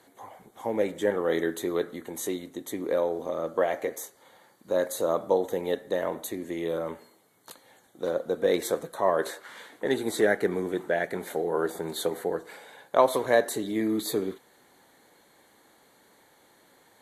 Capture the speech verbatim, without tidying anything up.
homemade generator to it. You can see the two L uh, brackets that's uh, bolting it down to the, uh, the the base of the cart. And as you can see, I can move it back and forth and so forth. I also had to use to